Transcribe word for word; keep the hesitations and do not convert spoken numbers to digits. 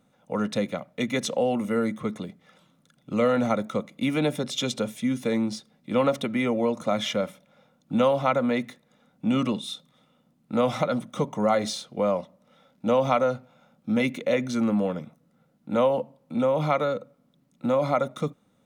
order takeout. It gets old very quickly. Learn how to cook. Even if it's just a few things, you don't have to be a world-class chef. Know how to make noodles. Know how to cook rice well. Know how to make eggs in the morning. Know know how to know how to cook